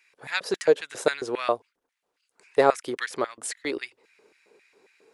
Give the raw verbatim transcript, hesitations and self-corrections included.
Perhaps a touch of the sun as well. The housekeeper smiled discreetly.